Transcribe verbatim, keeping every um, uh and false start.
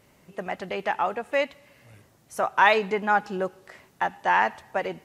the metadata out of it. Right. So I did not look at that, but it